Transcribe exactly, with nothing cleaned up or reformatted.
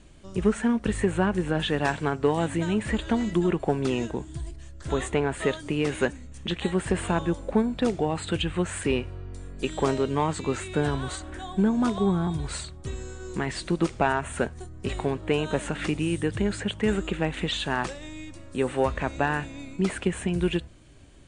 E você não precisava exagerar na dose e nem ser tão duro comigo, pois tenho a certeza de que você sabe o quanto eu gosto de você, e quando nós gostamos, não magoamos. Mas tudo passa, e com o tempo essa ferida eu tenho certeza que vai fechar, e eu vou acabar me esquecendo de